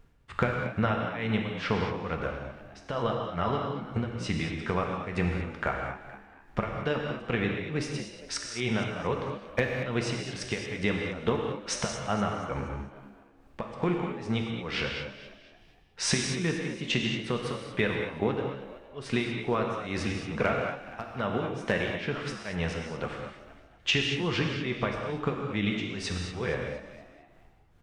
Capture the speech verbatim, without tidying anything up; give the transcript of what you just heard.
В как на окраине большого города стала аналогом новосибирского академгородка. Правда, по справедливости, скорее наоборот, этот новосибирский академгородок стал аналогом, поскольку возник позже. С июля тысяча девятьсот сорок первого года, после эвакуации из Ленинграда, одного из старейших в стране заводов, число жителей поселка увеличилось вдвое.